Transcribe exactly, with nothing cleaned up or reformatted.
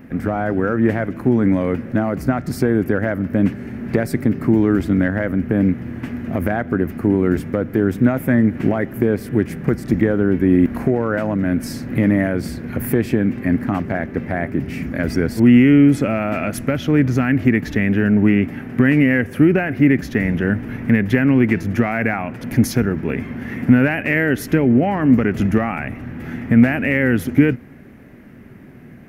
and dry wherever you have a cooling load. Now, it's not to say that there haven't been desiccant coolers and there haven't been evaporative coolers, but there's nothing like this which puts together the core elements in as efficient and compact a package as this. We use a, a specially designed heat exchanger, and we bring air through that heat exchanger, and it generally gets dried out considerably. Now that air is still warm, but it's dry, and that air is good